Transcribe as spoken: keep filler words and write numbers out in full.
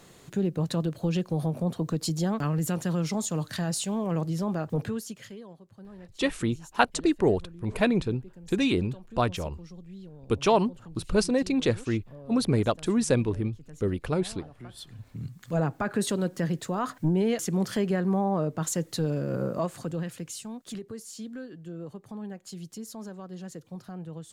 peu les porteurs de projets qu'on rencontre au quotidien, en les interrogeant sur leur création, en leur disant bah, on peut aussi créer en reprenant une activité. Jeffrey had to be brought from Kennington to the inn by John. But John was personating Jeffrey and was made up to resemble him very closely. Voilà, pas que sur notre territoire, mais c'est montré également euh, par cette euh, offre de réflexion qu'il est possible de reprendre une activité sans avoir déjà cette contrainte de ressources.